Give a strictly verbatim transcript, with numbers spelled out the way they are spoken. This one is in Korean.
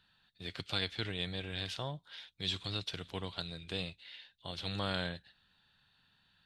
이제 급하게 표를 예매를 해서 뮤직 콘서트를 보러 갔는데, 어, 정말